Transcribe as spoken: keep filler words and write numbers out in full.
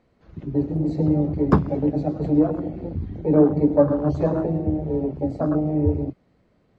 Desde un diseño que permite esa posibilidad, pero que cuando no se hace eh, pensando en